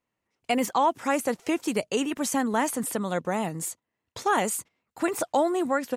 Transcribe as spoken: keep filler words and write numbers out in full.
And is all priced at fifty to eighty percent less than similar brands. Plus, Quince only works with